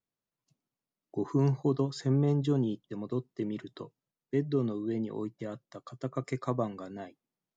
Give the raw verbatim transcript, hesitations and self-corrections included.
五分ほど洗面所に行って戻ってみると、ベッドの上に置いてあった肩掛けかばんがない。